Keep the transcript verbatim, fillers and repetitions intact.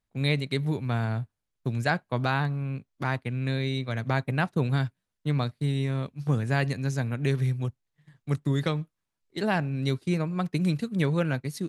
Nghe những cái vụ mà thùng rác có ba ba cái nơi gọi là ba cái nắp thùng ha, nhưng mà khi ờ, mở ra nhận ra rằng nó đều về một một túi không. Ý là nhiều khi nó mang tính hình thức nhiều hơn là cái sự